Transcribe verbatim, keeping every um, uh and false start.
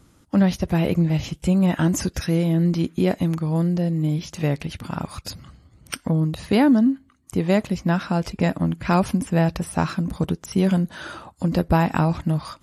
und euch dabei irgendwelche Dinge anzudrehen, die ihr im Grunde nicht wirklich braucht. Und Firmen, die wirklich nachhaltige und kaufenswerte Sachen produzieren und dabei auch noch